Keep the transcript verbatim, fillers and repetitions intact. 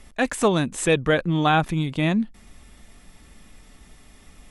"Excellent," said Breton, laughing again.